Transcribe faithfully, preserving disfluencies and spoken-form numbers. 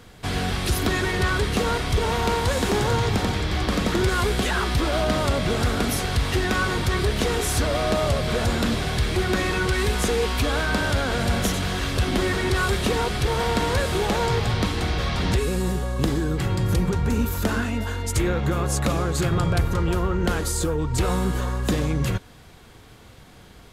Still got scars in my back from your knife, so don't think